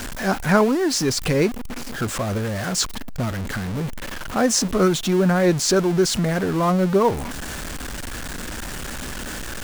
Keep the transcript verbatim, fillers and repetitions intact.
"How is this, Kate?" her father asked, not unkindly. "I supposed you and I had settled this matter long ago."